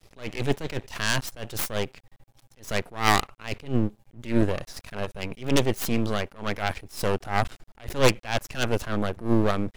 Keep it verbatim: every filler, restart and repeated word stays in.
like, if it's, like, a task that just, like, is like, wow, I can do this kind of thing, even if it seems like, oh my gosh, it's so tough, I feel like that's kind of the time, like, ooh, I'm